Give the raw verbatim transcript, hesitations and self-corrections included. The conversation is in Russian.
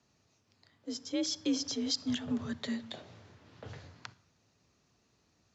здесь и здесь не работает